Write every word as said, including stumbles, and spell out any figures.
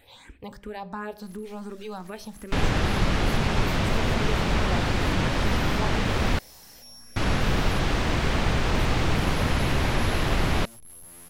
która bardzo dużo zrobiła właśnie w tym